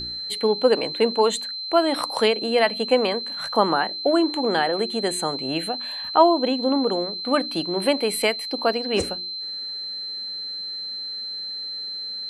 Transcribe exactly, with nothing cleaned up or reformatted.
pelo pagamento do imposto podem recorrer hierarquicamente, reclamar ou impugnar a liquidação de I V A ao abrigo do número um do artigo noventa e sete do Código do I V A.